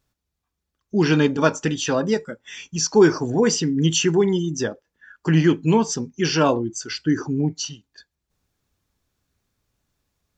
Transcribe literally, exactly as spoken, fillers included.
Ужинает двадцать три человека, из коих восемь ничего не едят, клюют носом и жалуются, что их мутит.